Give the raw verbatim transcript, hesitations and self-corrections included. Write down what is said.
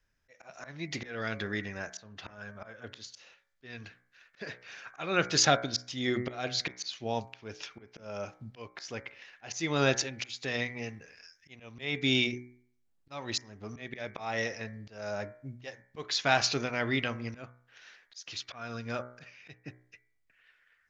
I I need to get around to reading that sometime. I, I've just been I don't know if this happens to you, but I just get swamped with with uh books. Like I see one that's interesting and uh, you know, maybe not recently, but maybe I buy it and uh get books faster than I read them, you know? Just keeps piling up.